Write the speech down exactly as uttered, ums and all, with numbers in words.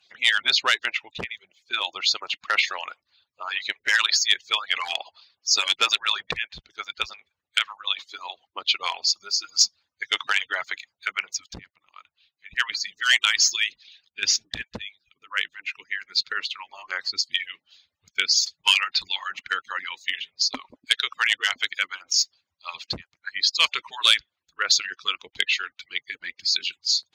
here. This right ventricle can't even fill. There's so much pressure on it. Uh, you can barely see it filling at all. So it doesn't really dent because it doesn't ever really fill much at all. So this is echocardiographic evidence of tamponade. And here we see very nicely this denting of the right ventricle here in this peristernal long axis view with this moderate to large pericardial effusion. So echocardiographic evidence of tamponade. You still have to correlate the rest of your clinical picture to make make decisions.